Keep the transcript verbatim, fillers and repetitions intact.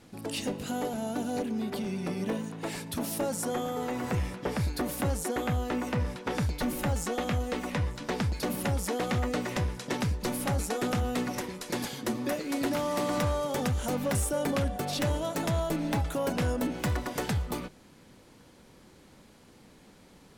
که پر میگیره تو فضای تو فضای تو فضای تو فضای تو فضای به اینا حواسم رو جمع میکنم